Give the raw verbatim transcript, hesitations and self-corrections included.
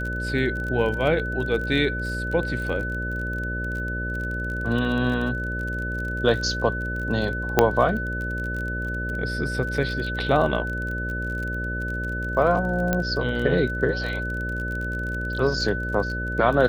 C. Huawei oder D. Spotify? Hm, vielleicht Spot. Nee, Huawei? Es ist tatsächlich Klarna. Was? Okay, mhm. Crazy. Das ist ja krass. Klarna